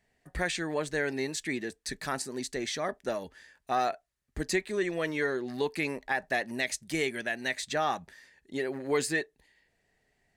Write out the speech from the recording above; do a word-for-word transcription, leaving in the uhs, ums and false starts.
Pressure was there in the industry to, to constantly stay sharp, though, uh, particularly when you're looking at that next gig or that next job? You know, was it